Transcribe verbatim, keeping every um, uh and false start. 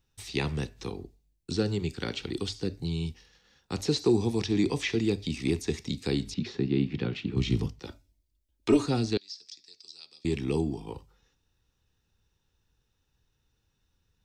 Fiametou. Za nimi kráčeli ostatní a cestou hovořili o všelijakých věcech týkajících se jejich dalšího života. Procházeli se při této zábavě dlouho.